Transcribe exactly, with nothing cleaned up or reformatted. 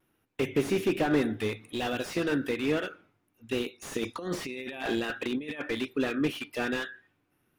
Específicamente, la versión anterior de se considera la primera película mexicana